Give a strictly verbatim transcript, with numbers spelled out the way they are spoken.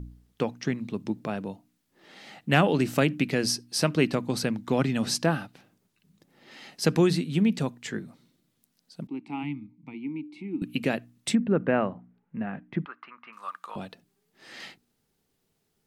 Doctrine Blabuk Bible. Now only fight because sample toko sem godino stap. Suppose yumi talk true. Sample time by yumi too. You got tupla bell na tupla ting ting lon God.